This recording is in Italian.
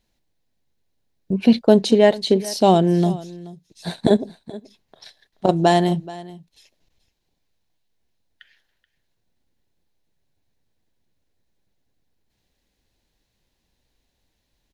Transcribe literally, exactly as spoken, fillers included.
Per conciliarci il sonno. Va bene.